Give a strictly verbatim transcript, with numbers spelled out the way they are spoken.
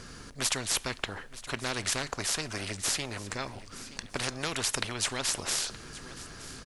Mister Inspector could not exactly say that he had seen him go, but had noticed that he was restless.